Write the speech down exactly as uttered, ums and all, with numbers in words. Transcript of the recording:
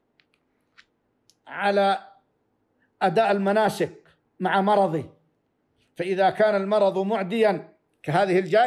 على أداء المناسك مع مرضه، فإذا كان المرض معديا كهذه الجائحة